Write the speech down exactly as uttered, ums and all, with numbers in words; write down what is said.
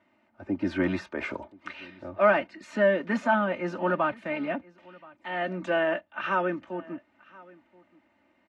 I think is really special. So. All right, so this hour is all about failure and uh, how important